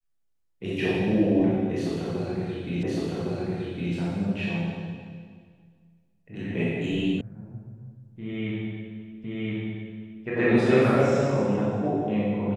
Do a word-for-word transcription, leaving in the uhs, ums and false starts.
El yogur es otra cosa que se utiliza, es otra cosa que se utiliza mucho. El pepino. ¿Y, y qué te ¿Y gusta usted en más? frasa comida, ju- eh, comida